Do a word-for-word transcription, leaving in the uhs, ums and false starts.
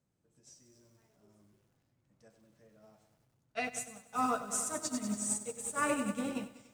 with this season. Um, it definitely paid off. Excellent. Oh, it was such an exciting game.